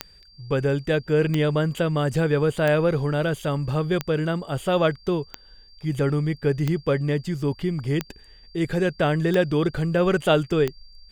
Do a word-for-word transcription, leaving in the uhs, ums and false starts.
बदलत्या कर नियमांचा माझ्या व्यवसायावर होणारा संभाव्य परिणाम असा वाटतो की जणू मी कधीही पडण्याची जोखीम घेत एखाद्या ताणलेल्या दोरखंडावर चालतोय.